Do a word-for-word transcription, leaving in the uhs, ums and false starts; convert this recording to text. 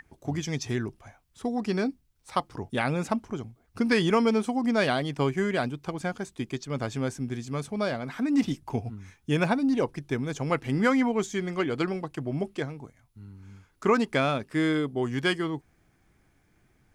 고기 중에 제일 높아요. 소고기는 사 퍼센트, 양은 삼 퍼센트 정도. 근데 이러면은 소고기나 양이 더 효율이 안 좋다고 생각할 수도 있겠지만 다시 말씀드리지만 소나 양은 하는 일이 있고 음. 얘는 하는 일이 없기 때문에 정말 백 명이 먹을 수 있는 걸 여덟 명밖에 못 먹게 한 거예요. 음. 그러니까 그 뭐 유대교도